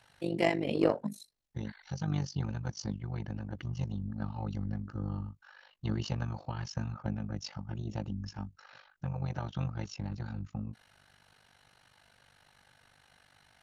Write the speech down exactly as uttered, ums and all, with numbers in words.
应该没有。对，它上面是有那个紫鱼味的那个冰淇淋，然后有那个有一些那个花生和那个巧克力在顶上，那个味道综合起来就很丰富。